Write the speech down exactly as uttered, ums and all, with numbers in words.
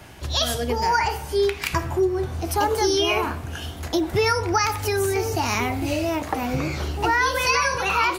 It's oh, look at that. See, a cool. It's on the here. A Bill West to the side. Well, we have